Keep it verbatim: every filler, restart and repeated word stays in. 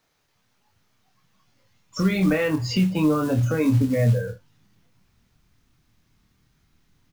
Three men sitting on a train together.